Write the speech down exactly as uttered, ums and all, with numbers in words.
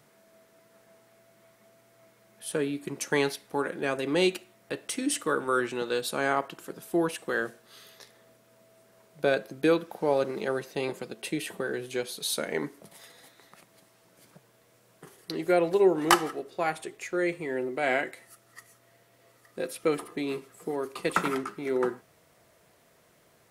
So you can transport it. Now they make a two square version of this. I opted for the four square, but the build quality and everything for the two square is just the same. You've got a little removable plastic tray here in the back that's supposed to be for catching your